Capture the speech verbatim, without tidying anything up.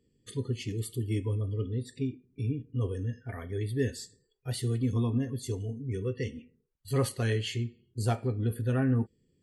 Слухачі, у студії Богдан Рудницький і новини Радіо ес бі ес. А сьогодні головне у цьому бюлетені. Зростаючий заклик для Федерального